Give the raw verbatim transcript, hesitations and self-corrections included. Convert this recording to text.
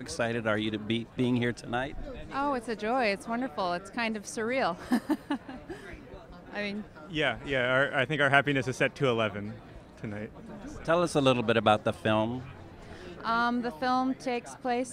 excited are you to be being here tonight? Oh, it's a joy. It's wonderful. It's kind of surreal. I mean, yeah, yeah. Our, I think our happiness is set to eleven tonight. Tell us a little bit about the film. Um, the film takes place